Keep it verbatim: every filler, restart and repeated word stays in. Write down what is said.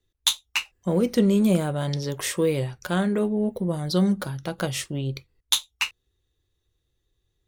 Owaitu ninye yabanize kushwera kandi obu w'okubanza omuka takashwire.